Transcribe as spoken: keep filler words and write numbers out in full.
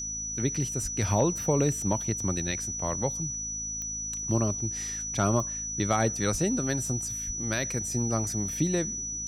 wirklich das Gehaltvolle ist, mache ich jetzt mal die nächsten paar Wochen, Monaten, schauen wir, wie weit wir sind. Und wenn es dann merken, es sind langsam viele